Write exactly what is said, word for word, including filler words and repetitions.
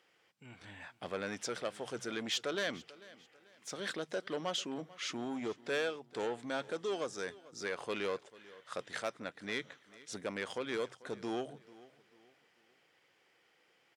אבל אני צריך להפוך את זה למשתלם. צריך לתת לו משהו שהוא יותר טוב מהכדור הזה. זה יכול להיות חתיכת נקניק, זה גם יכול להיות כדור